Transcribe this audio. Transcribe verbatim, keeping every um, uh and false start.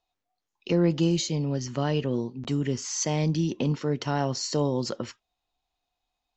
Irrigation was vital due to sandy, infertile soils of